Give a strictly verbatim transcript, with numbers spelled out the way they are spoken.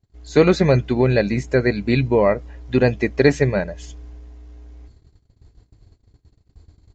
Solo se mantuvo en la lista del Billboard durante tres semanas.